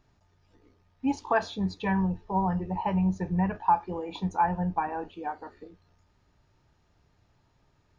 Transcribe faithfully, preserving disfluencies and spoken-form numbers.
These questions generally fall under the headings of metapopulations island biogeography.